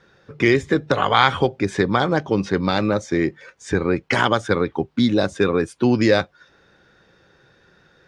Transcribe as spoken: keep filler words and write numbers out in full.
Que este trabajo que semana con semana se, se recaba, se recopila, se reestudia,